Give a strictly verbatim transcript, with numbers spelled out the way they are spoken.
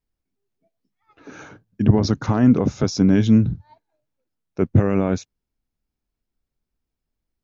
It was a kind of fascination that paralyzed